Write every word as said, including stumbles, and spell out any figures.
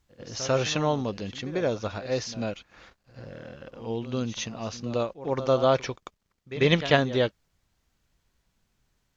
e, sarışın olmadığın için, biraz daha esmer e, olduğun için aslında orada daha çok benim kendi